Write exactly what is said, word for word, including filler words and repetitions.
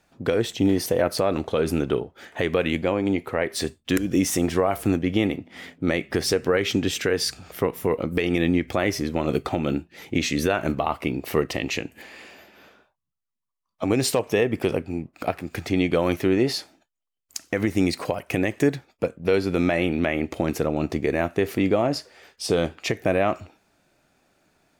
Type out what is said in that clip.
Ghost, you need to stay outside. I'm closing the door. Hey, buddy, you're going in your crate, so do these things right from the beginning. Make the separation distress for, for being in a new place is one of the common issues, that and barking for attention. I'm going to stop there because I can I can continue going through this. Everything is quite connected, but those are the main, main points that I wanted to get out there for you guys. So check that out.